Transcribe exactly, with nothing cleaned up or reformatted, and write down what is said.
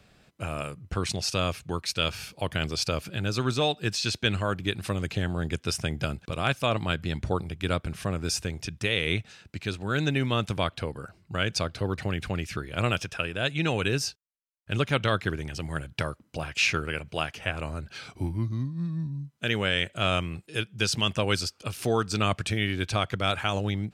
uh, personal stuff, work stuff, all kinds of stuff. And as a result, it's just been hard to get in front of the camera and get this thing done. But I thought it might be important to get up in front of this thing today because we're in the new month of October, right? It's October twenty twenty-three. I don't have to tell you that. You know what it is. And look how dark everything is. I'm wearing a dark black shirt. I got a black hat on. Ooh. Anyway, um, it, this month always affords an opportunity to talk about Halloween